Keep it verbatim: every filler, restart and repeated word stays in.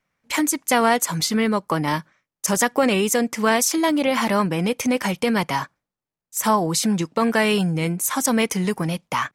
편집자와 점심을 먹거나 저작권 에이전트와 실랑이를 하러 맨해튼에 갈 때마다 서 오십육 번가에 있는 서점에 들르곤 했다.